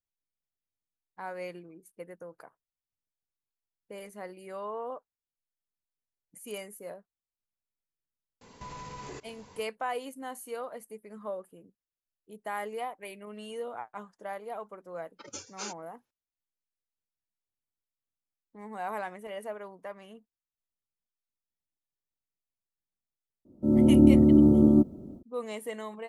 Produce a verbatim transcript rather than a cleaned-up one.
A ver, Luis, ¿qué te toca? Te salió ciencia. ¿En qué país nació Stephen Hawking? ¿Italia, Reino Unido, A- Australia o Portugal? No jodas. No jodas, ojalá me saliera esa pregunta a mí. Con ese nombre.